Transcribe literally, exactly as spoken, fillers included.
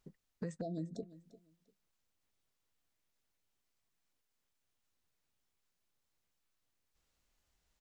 Justamente.